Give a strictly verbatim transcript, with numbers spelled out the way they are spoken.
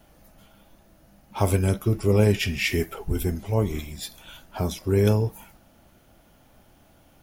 Having a good relationship with employees has real